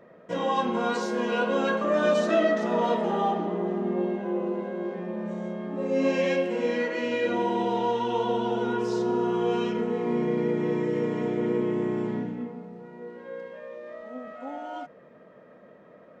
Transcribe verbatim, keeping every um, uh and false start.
On the silver crescent of the moon, Ethereal serene.